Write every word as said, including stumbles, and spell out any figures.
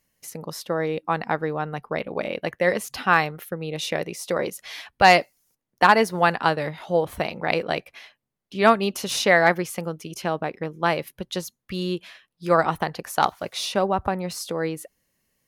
single story on everyone like right away. Like there is time for me to share these stories, but that is one other whole thing, right? Like you don't need to share every single detail about your life, but just be your authentic self. Like show up on your stories